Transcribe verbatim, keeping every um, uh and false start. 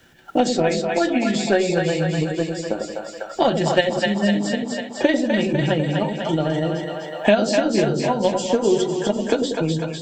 I say, why do you say your name with Lisa? I just answered, presently, hey, not Lion. How's Sylvia? I'm not sure she's come close to me.